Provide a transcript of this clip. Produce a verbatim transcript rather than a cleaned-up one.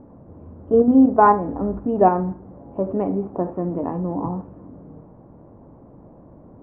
Amy Van and Ng Quee Lam has met this person that I know of.